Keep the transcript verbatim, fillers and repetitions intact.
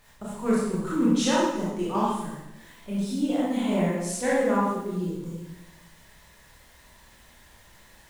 Of course, Bakun jumped at the offer, and he and the hare started off obediently.